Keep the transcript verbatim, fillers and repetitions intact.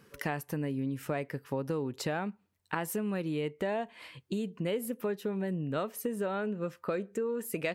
подкаста на Unify "Какво да уча". Аз съм Мариета и днес започваме нов сезон, в който сега